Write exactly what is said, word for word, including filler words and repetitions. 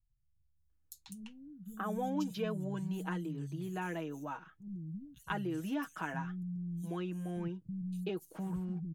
Àwọn oúnjẹ wo ni a lè rí lára ẹ̀wà? A lè rí àkàrà, mọ́ínmọ́ín, èkuru,